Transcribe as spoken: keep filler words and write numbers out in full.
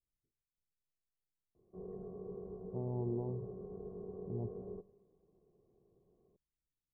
اه والله.